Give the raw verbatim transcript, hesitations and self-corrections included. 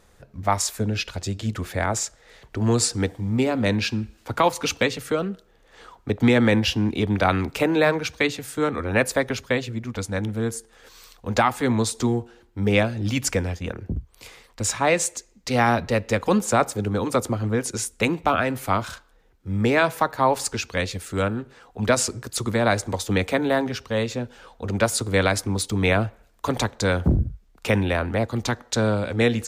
was für eine Strategie du fährst. Du musst mit mehr Menschen Verkaufsgespräche führen, mit mehr Menschen eben dann Kennenlerngespräche führen oder Netzwerkgespräche, wie du das nennen willst. Und dafür musst du mehr Leads generieren. Das heißt, der, der, der Grundsatz, wenn du mehr Umsatz machen willst, ist denkbar einfach, mehr Verkaufsgespräche führen. Um das zu gewährleisten, brauchst du mehr Kennenlerngespräche und um das zu gewährleisten, musst du mehr Kontakte kennenlernen, mehr Kontakte, mehr Leads